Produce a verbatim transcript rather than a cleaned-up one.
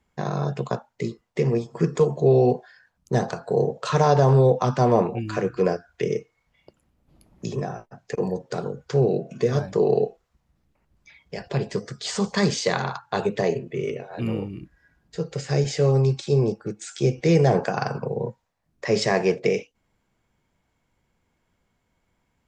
あーとかって言っても行くとこう、なんかこう、体も頭も軽うん。くなっていいなって思ったのと、で、あはい。と、やっぱりちょっと基礎代謝上げたいんで、あの、うん。ちょっと最初に筋肉つけて、なんかあの、代謝上げて、